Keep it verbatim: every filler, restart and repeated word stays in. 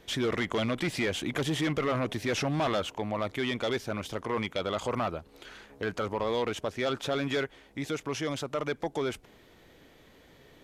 Ha sido rico en noticias y casi siempre las noticias son malas, como la que hoy encabeza nuestra crónica de la jornada. El transbordador espacial Challenger hizo explosión esta tarde poco después